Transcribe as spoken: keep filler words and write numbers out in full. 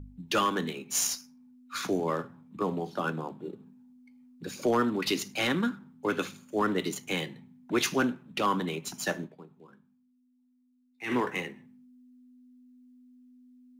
dominates for bromothiamine. The form which is M or the form that is N? Which one dominates at seven point one? M or N?